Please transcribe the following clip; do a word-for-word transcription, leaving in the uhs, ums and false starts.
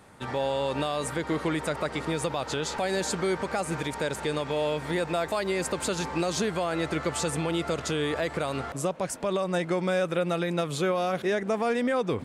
Bo na zwykłych ulicach takich nie zobaczysz. Fajne jeszcze były pokazy drifterskie, no bo jednak fajnie jest to przeżyć na żywo, a nie tylko przez monitor czy ekran. Zapach spalonej gumy, adrenalina w żyłach i jak na walnie miodu.